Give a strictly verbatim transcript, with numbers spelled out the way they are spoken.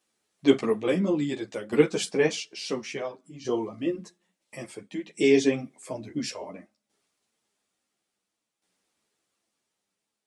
De problemen liede ta grutte stress, sosjaal isolemint en fertutearzing fan de húshâlding.